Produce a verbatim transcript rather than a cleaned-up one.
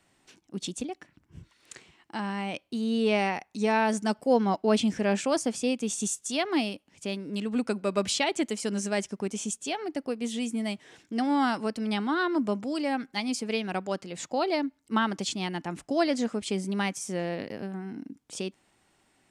учителек. И я знакома очень хорошо со всей этой системой, хотя я не люблю как бы обобщать это все, называть какой-то системой такой безжизненной, но вот у меня мама, бабуля, они все время работали в школе, мама, точнее, она там в колледжах вообще занимается э, всей